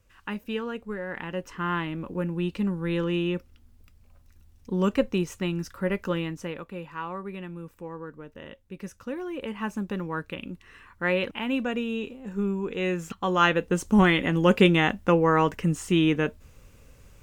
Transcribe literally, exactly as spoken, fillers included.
I feel like we're at a time when we can really look at these things critically and say, okay, how are we going to move forward with it? Because clearly it hasn't been working, right? Anybody who is alive at this point and looking at the world can see that